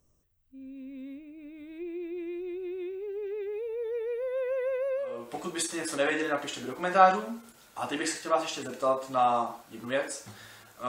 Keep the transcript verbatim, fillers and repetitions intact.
Pokud byste něco nevěděli, napište do komentářů. A teď bych se chtěl vás ještě zeptat na jednu věc.